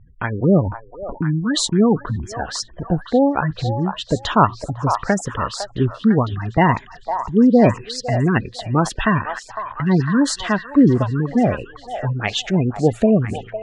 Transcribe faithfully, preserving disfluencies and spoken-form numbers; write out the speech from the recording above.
I will. You must know, Princess, that before I can reach the top of this precipice with you on my back, three days and nights must pass, and I must have food on the way, or my strength will fail me.